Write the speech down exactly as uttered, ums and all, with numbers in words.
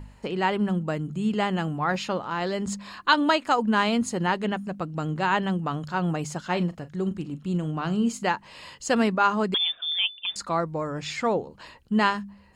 sa ilalim ng bandila ng Marshall Islands ang may kaugnayan sa naganap na pagbanggaan ng bangkang may sakay na tatlong Pilipinong mangingisda sa may baho de Scarborough Shoal na